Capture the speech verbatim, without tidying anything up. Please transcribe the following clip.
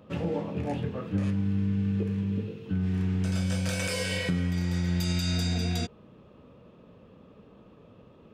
Oh, un moment, je sais pas le faire.